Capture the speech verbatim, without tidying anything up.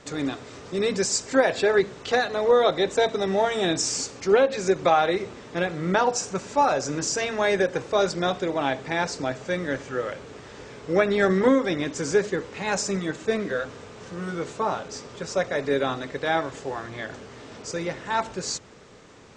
between them. You need to stretch. Every cat in the world gets up in the morning and it stretches its body and it melts the fuzz in the same way that the fuzz melted when I passed my finger through it. When you're moving, it's as if you're passing your finger through the fuzz, just like I did on the cadaver form here. So you have to